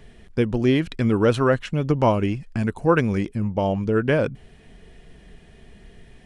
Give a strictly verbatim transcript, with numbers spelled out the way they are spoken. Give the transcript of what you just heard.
They believed in the resurrection of the body and accordingly embalmed their dead.